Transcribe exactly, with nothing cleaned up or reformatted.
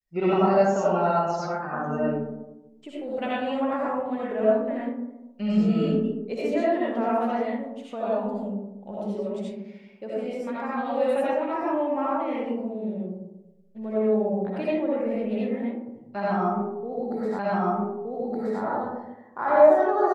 Vira uma malhação na sua casa. Tipo, pra mim é um macarrão com molho branco, né? Que Uhum. esse dia mesmo eu tava fazendo, tipo, foi ontem, ontem, ontem. Eu fiz esse macarrão, eu ia fazer um macarrão normal, né? Com molho, aquele molho vermelho, né? O, Aham. o, o que fala. Aham. O, o que fala. Aí eu falei,